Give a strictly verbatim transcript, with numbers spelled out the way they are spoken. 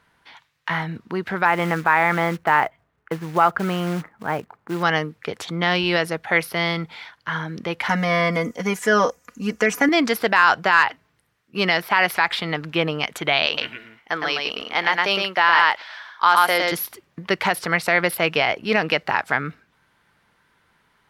Um, we provide an environment that is welcoming, like we want to get to know you as a person. Um, they come in and they feel, you, there's something just about that, you know, satisfaction of getting it today mm-hmm. and, and leaving. leaving. And, and I, I think, think that also just the customer service I get, you don't get that from